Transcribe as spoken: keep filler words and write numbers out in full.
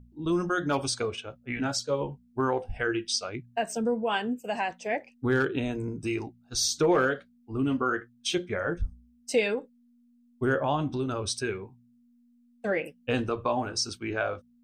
Lunenburg, Nova Scotia, a UNESCO World Heritage Site. That's number one for the hat trick. We're in the historic Lunenburg Shipyard. Two. We're on Bluenose too. Three. And the bonus is we have